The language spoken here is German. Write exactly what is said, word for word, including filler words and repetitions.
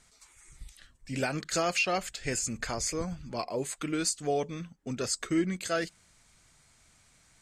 Die Landgrafschaft Hessen-Kassel war aufgelöst worden und das Königreich